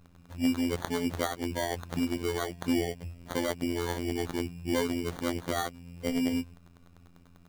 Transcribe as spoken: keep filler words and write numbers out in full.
Using the slingshot involves choosing the right tool, selecting your ammunition, loading the slingshot, aiming.